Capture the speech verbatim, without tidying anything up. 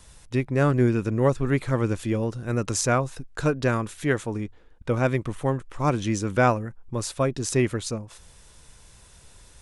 Dick now knew that the North would recover the field, and that the South, cut down fearfully, though having performed prodigies of valor, must fight to save herself.